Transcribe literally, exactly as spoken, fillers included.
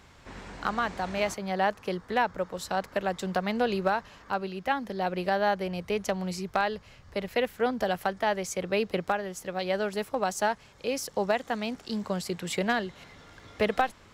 Amat també ha assenyalat que el pla proposat per l'Ajuntament d'Oliva, habilitant la brigada de neteja municipal per fer front a la falta de servei per part dels treballadors de Fobasa, és obertament inconstitucional. Per part